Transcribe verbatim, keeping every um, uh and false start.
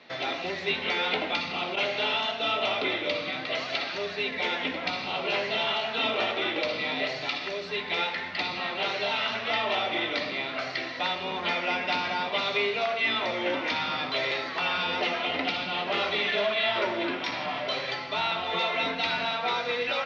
La música, vamos abrazando a Babilonia. Esta música, vamos abrazando a Babilonia. Esta música, vamos abrazando a Babilonia. Vamos a ablandar a Babilonia una vez más. Vamos a ablandar a Babilonia una vez. Vamos a ablandar a Babilonia.